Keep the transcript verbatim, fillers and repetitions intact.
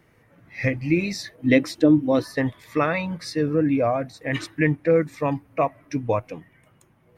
Headley's leg stump was sent flying several yards and splintered from top to bottom.